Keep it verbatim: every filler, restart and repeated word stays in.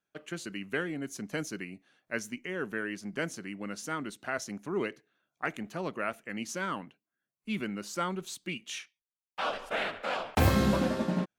electricity vary in its intensity as the air varies in density when a sound is passing through it, I can telegraph any sound, even the sound of speech. Alex Van Pelt.